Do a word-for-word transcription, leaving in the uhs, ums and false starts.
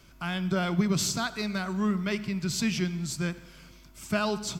And uh, we were sat in that room making decisions that felt